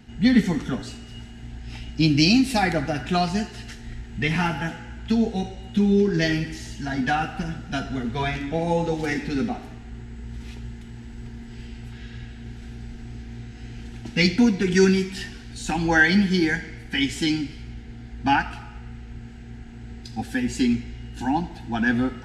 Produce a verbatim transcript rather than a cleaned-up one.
Beautiful closet. In the inside of that closet, they had two, two lengths like that that were going all the way to the bathroom. They put the unit somewhere in here, facing back or facing front, whatever